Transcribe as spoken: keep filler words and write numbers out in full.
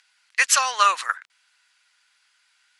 It's all over.